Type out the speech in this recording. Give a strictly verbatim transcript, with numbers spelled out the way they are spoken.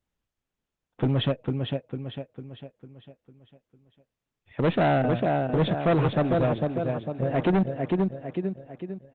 في المشاء في المشاء في المشاء في المشاء في المشاء في المشاء في المشاء يا باشا يا باشا يا باشا كفايه الحصان ده اكيد انت اكيد انت اكيد انت اكيد انت